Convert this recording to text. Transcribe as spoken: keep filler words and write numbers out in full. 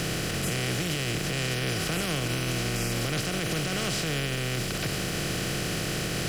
Bueno, buenas tardes, cuéntanos. Eh,